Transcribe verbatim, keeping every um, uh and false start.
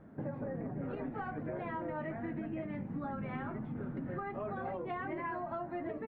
You folks now notice we begin and slow down. We're slowing down to go over the